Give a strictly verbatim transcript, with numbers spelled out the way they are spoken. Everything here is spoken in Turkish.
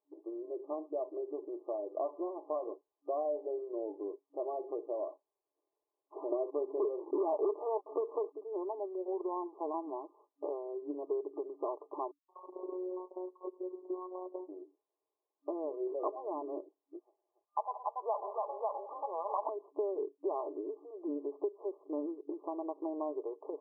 Bakın yine kamp yapmaya çok müsait. Aslında pardon. Dağ evlerinin olduğu Kemal Paşa var. Kemal Paşa'da... Ya o tarafta çok bilmiyorum ama Mordoğan falan var. Ee, yine böyle denizaltı kamp. Evet ama yani... Ama, ama ya uzak uzak bilmiyorum ama işte ya İzmir değil işte Çeşme, insanlar aklına onlar geliyor.